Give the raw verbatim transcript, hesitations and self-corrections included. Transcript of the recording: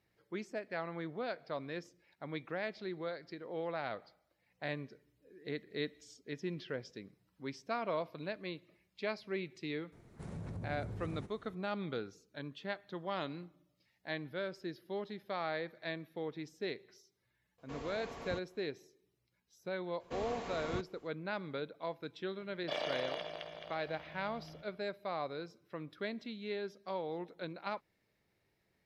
We sat down and we worked on this, and we gradually worked it all out. And it, it's, it's interesting. We start off, and let me just read to you uh, from the book of Numbers, and chapter one, and verses forty-five and forty-six. And the words tell us this: "So were all those that were numbered of the children of Israel by the house of their fathers from twenty years old and up."